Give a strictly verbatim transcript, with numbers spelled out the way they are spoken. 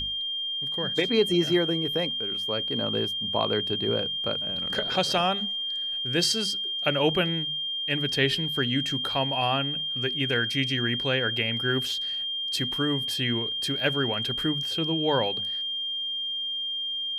Of course. Maybe it's easier yeah. than you think. There's like, you know, they just bother to do it. But I don't know. Hassan, this is an open invitation for you to come on the either G G Replay or Game Groups to prove to to everyone, to prove to the world